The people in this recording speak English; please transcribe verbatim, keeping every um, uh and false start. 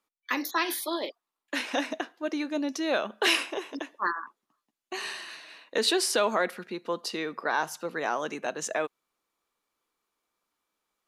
I'm five foot. What are you going to do? Yeah. It's just so hard for people to grasp a reality that is out.